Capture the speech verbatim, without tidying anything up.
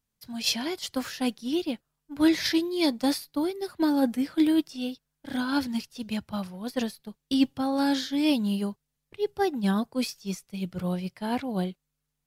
Смущает, что в Шагире больше нет достойных молодых людей, равных тебе по возрасту и положению, приподнял кустистые брови король.